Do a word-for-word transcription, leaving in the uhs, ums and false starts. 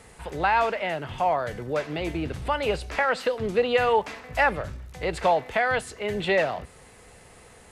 loud and hard what may be the funniest Paris Hilton video ever. It's called Paris in Jail.